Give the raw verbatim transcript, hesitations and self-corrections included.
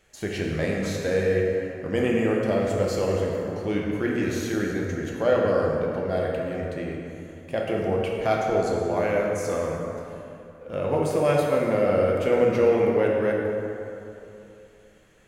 Fiction mainstay. Her many New York Times bestsellers include previous series entries, Cryoburn, Diplomatic Immunity, Captain Vorpatrol's Alliance. Um, uh, what was the last one? Uh, Gentleman Joel and the Wed Red